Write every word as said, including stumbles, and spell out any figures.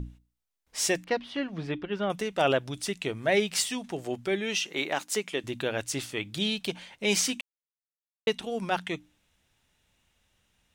Cette capsule vous est présentée par la boutique Maixu pour vos peluches et articles décoratifs geek, ainsi que Rétro marque